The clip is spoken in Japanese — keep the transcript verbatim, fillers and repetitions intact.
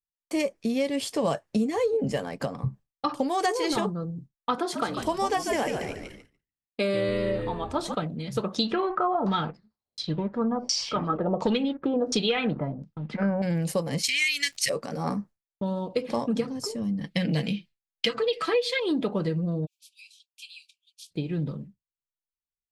て言える人はいないんじゃないかな。あ、友達でしょ？そうなんだ。あ、確かに。友達ではいないね。えー、あ、まあ確かにね。そうか、起業家はまあ、仕事仲間とか、まあコミュニティの知り合いみたいな感じか。うん、そうだね。知り合いになっちゃうかな。あえ、友達はいない。え、何？逆に会社員とかでも、そういうっているんだね。